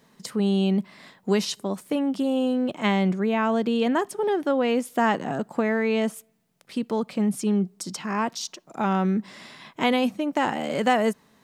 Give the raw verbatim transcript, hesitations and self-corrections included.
between wishful thinking and reality. And that's one of the ways that Aquarius people can seem detached. Um, and I think that that is